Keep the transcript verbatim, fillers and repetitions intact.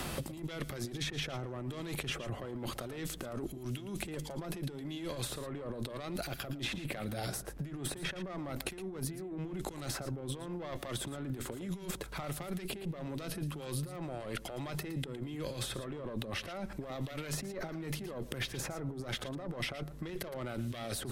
مبنی بر پذیرش شهروندان کشورهای مختلف در اردو که اقامت دائمی استرالیا را دارند عقب نشینی کرده است. دیروز سه‌شنبه متکو وزیر امور کهنه سربازان و پرسنل دفاعی گفت هر فردی که به مدت دوازده ماه اقامت دائمی استرالیا را داشته و بررسی امنیتی را پشت سر گذاشته باشد می تواند به